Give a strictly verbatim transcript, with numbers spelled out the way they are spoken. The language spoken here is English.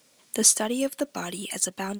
The study of the body as a boundary